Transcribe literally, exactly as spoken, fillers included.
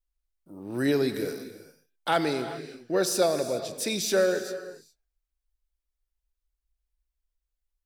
really good. I mean, we're selling a bunch of t-shirts.